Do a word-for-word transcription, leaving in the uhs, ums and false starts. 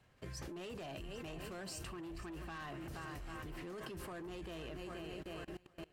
It's May Day, May first, twenty twenty-five. And if you're looking for a May Day, a May Day,